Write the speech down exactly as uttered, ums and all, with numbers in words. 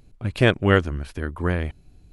I can't wear them if they're gray.